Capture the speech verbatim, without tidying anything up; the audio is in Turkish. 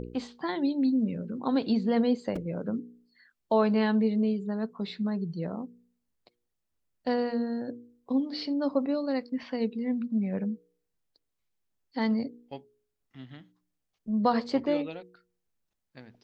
İster miyim bilmiyorum ama izlemeyi seviyorum. Oynayan birini izlemek hoşuma gidiyor. Ee, Onun dışında hobi olarak ne sayabilirim bilmiyorum. Yani Hob hı hı. Hobi bahçede olarak evet.